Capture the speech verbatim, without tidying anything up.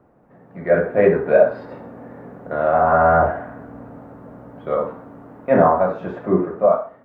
You got to pay the best. Uh, so, you know, that's just food for thought.